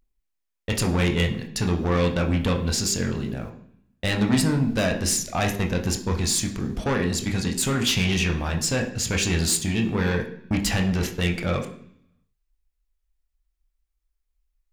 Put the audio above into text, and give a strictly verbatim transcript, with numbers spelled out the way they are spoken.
It's a way in to the world that we don't necessarily know. And the reason that this, I think that this book is super important is because it sort of changes your mindset, especially as a student, where we tend to think of